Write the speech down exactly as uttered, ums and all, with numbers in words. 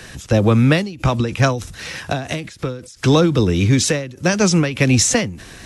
There were many public health uh, experts globally who said that doesn't make any sense.